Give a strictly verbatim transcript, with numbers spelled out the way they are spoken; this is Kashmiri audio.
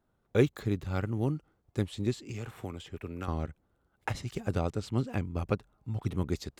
أکۍ خریدارن ووٚن تٔمۍ سٕنٛدس ایر فونس ہیوٚتن نار۔ اسہ ہیٚکہ عدالتس منٛز امہ باپت مقدمہٕ گٔژھتھ۔